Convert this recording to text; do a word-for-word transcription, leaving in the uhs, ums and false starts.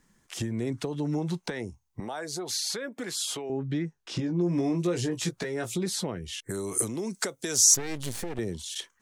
que nem todo mundo tem. Mas eu sempre soube que no mundo a gente tem aflições. Eu, eu nunca pensei diferente.